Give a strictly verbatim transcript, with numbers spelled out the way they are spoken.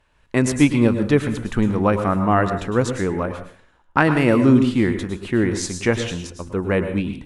And speaking of the difference between the life on Mars and terrestrial life, I may allude here to the curious suggestions of the red weed.